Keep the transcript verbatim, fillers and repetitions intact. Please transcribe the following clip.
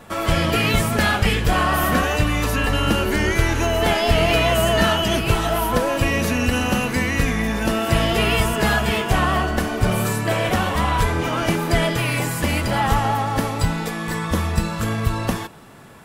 Feliz Navidad. Feliz Navidad. Feliz Navidad. Feliz Navidad. Próspero año y felicidad.